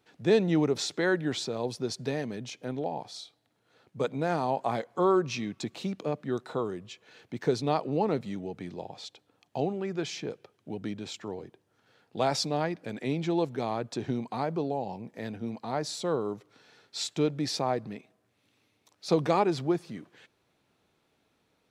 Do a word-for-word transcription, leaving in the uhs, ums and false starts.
Then you would have spared yourselves this damage and loss. But now I urge you to keep up your courage, because not one of you will be lost. Only the ship will be destroyed. Last night, an angel of God to whom I belong and whom I serve stood beside me. So God is with you.